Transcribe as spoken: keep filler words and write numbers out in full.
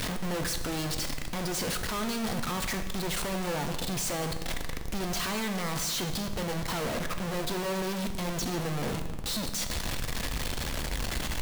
Mokes breathed, and as if conning an oft-repeated formula, he said, "The entire mass should deepen in color, regularly and evenly. Heat."